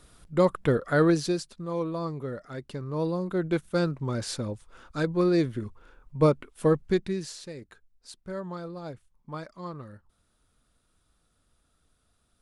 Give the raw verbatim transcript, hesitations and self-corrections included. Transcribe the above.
Doctor, I resist no longer. I can no longer defend myself. I believe you. But for pity's sake, spare my life, my honor.